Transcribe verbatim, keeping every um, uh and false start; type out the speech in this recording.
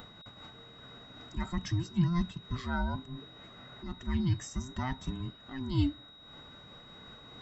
Я хочу сделать жалобу на двойных создателей. Они